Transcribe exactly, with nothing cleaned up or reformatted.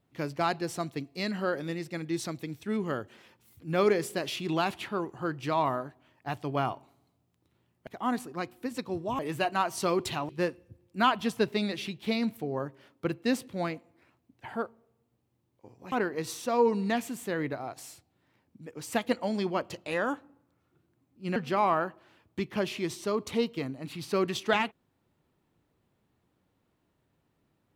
because God does something in her, and then he's going to do something through her. Notice that she left her, her jar at the well. Like, honestly, like physical water. Is that not so telling? That not just the thing that she came for, but at this point, her water is so necessary to us. Second only what? To air? You know, her jar, because she is so taken and she's so distracted.